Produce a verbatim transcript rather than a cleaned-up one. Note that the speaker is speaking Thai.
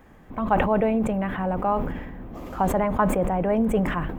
ต้องขอโทษด้วยจริงๆนะคะแล้วก็ขอแสดงความเสียใจด้วยจริงๆค่ะ